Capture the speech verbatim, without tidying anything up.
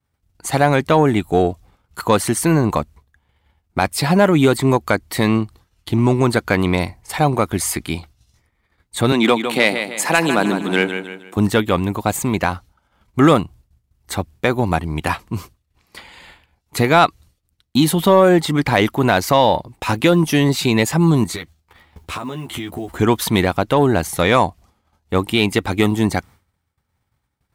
사랑을 떠올리고 그것을 쓰는 것. 마치 하나로 이어진 것 같은 김몽곤 작가님의 사랑과 글쓰기. 저는 이렇게 사랑이 많은 분을 본 적이 없는 것 같습니다. 물론 저 빼고 말입니다. 제가 이 소설집을 다 읽고 나서 박연준 시인의 산문집 밤은 길고 괴롭습니다가 떠올랐어요. 여기에 이제 박연준 작